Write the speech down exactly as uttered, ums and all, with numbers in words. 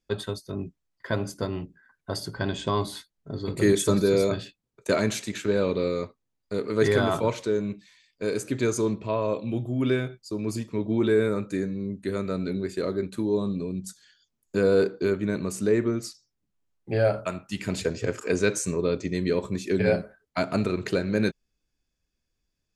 Deutsch hast, dann kannst, dann hast du keine Chance. Also Okay, dann ist dann schaffst du es der, nicht. der Einstieg schwer oder, äh, weil ich kann mir Ja, vorstellen, äh, es gibt ja so ein paar Mogule, so Musikmogule und denen gehören dann irgendwelche Agenturen und äh, äh, wie nennt man es, Labels. ja, An die kannst du ja nicht einfach ersetzen oder die nehmen ja auch nicht irgendeinen ja. a- anderen kleinen Manager.